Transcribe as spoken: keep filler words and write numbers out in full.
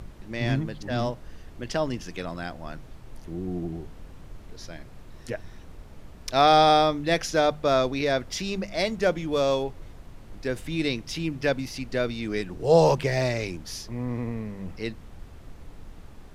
Man, mm-hmm. Mattel, mm-hmm. Mattel needs to get on that one. Ooh, just saying. Yeah. Um, next up, uh, we have Team N W O defeating Team W C W in War Games. Mm. It